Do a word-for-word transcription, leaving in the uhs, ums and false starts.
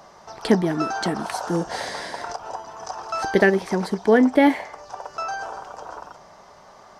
che abbiamo già visto. Aspettate che siamo sul ponte.